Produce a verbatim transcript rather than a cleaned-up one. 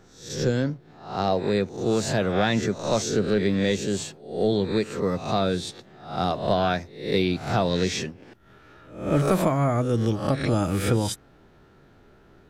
Soon, uh, we of course had a range of cost of living measures, all of which were opposed uh, by the coalition. ارتفع عدد القتلى الفلسطينيين